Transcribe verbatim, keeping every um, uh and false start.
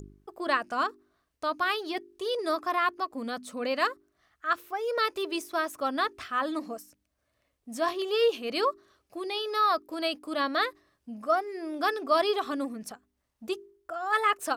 कुरा त तपाईँ यति नकारात्मक हुन छोडेर आफैमाथि विश्वास गर्न थाल्नुहोस्। जहिल्यै हेऱ्यो कुनै न कुनै कुरामा गनगन गरिरहनुहुन्छ। दिक्क लाग्छ।